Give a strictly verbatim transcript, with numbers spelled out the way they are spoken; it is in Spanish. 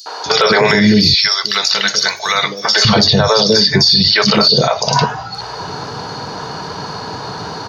Se trata de un edificio de planta rectangular de fachadas de sencillo trazado.